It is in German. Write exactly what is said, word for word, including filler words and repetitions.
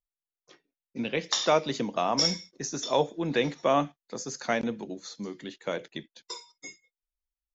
In rechtsstaatlichem Rahmen ist es auch undenkbar, dass es keine Berufsmöglichkeit gibt.